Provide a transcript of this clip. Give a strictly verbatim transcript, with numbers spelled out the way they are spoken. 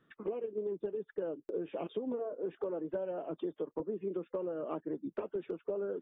Floare, bineînțeles că își asumă școlarizarea acestor copii, fiind o școală acreditată și o școală